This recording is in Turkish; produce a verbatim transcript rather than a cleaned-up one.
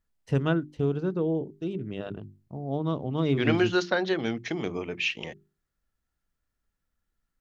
Temel teoride de o değil mi yani? Ama Ona ona evrilecek. Günümüzde sence mümkün mü böyle bir şey yani?